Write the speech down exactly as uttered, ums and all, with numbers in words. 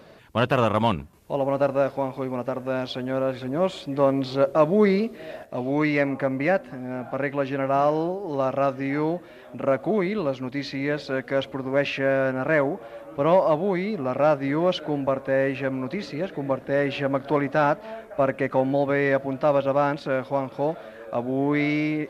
Bona tarda, Ramon. Hola, bona tarda, Juanjo, i bona tarda, senyores i senyors. Doncs avui, avui hem canviat. Per regla general, la ràdio recull les notícies que es produeixen arreu, però avui la ràdio es converteix en notícies, es converteix en actualitat, perquè, com molt bé apuntaves abans, Juanjo, avui